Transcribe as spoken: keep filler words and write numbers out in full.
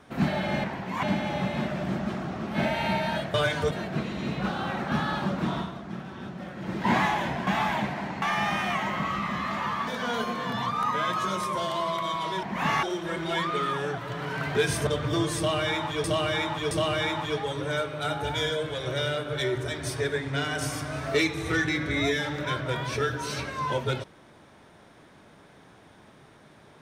This is the blue side, your side, your side, you will have, Ateneo will have a Thanksgiving Mass, eight thirty p m at the Church of the